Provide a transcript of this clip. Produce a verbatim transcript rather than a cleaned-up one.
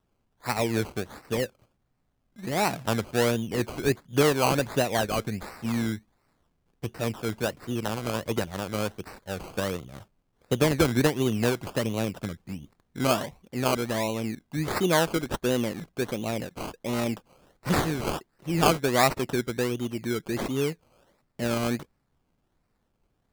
powerless shit. Yeah, on the floor, and it's, it's, there are lineups that, like, are confused potentially for that seed, and I don't know, again, I don't know if it's a fair, you know. But then again, we don't really know what the starting lineup's gonna be. No, not at all, and we've seen also experiment with different lineups, and this is, he has the roster capability to do it this year, and